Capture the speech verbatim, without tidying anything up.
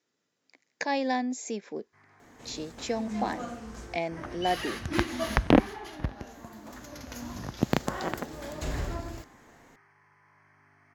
Kai Lan Seafood, Chee Cheong Fun, and Laddu.